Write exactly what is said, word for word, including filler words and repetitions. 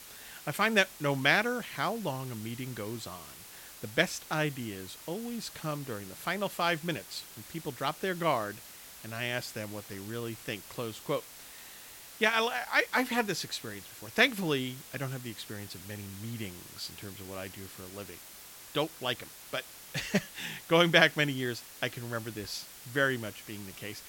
I find that no matter how long a meeting goes on, the best ideas always come during the final five minutes when people drop their guard and I ask them what they really think, close quote. Yeah, I, I, I've had this experience before. Thankfully, I don't have the experience of many meetings in terms of what I do for a living. Don't like them, but going back many years, I can remember this very much being the case.